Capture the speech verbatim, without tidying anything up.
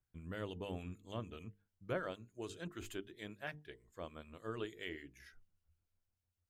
In Marylebone, London, Barron was interested in acting from an early age.